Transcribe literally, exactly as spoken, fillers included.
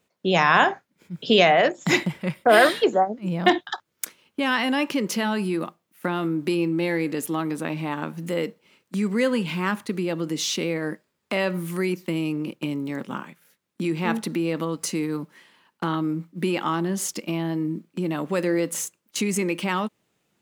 Yeah, he is for a reason. Yeah. Yeah. And I can tell you from being married as long as I have that you really have to be able to share everything in your life. You have mm-hmm. to be able to um, be honest and, you know, whether it's choosing a couch